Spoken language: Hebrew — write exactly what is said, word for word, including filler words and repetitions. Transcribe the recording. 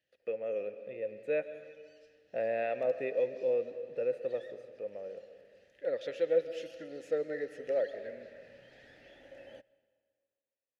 סופר מריו ינצח. אמרתי או The Last of Us או סופר מריו. כן, אני חושב שזה פשוט סרט נגד סדרה, כי הם...